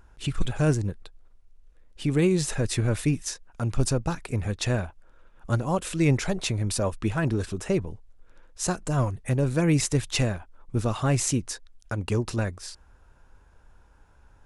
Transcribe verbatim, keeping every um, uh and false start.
He put hers in it. He raised her to her feet and put her back in her chair, and artfully entrenching himself behind a little table, sat down in a very stiff chair with a high seat and gilt legs.